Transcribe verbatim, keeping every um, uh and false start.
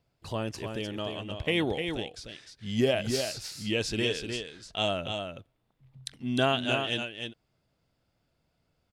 clients, clients if they are not, they are on, not the payroll, on the payroll. Thanks. Thanks. Yes. Yes. Yes, it yes, is. It is. Uh, uh, not, not uh, and, and